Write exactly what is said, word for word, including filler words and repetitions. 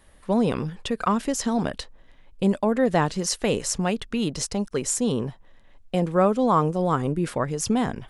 William took off his helmet, in order that his face might be distinctly seen, and rode along the line before his men.